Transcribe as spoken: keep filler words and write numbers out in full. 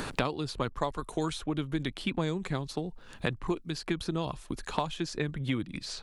Doubtless my proper course would have been to keep my own counsel and put Miss Gibson off with cautious ambiguities.